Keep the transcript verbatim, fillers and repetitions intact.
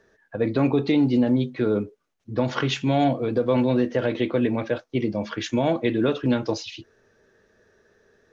avec d'un côté une dynamique euh, d'enfrichement, euh, d'abandon des terres agricoles les moins fertiles et d'enfrichement, et de l'autre une intensification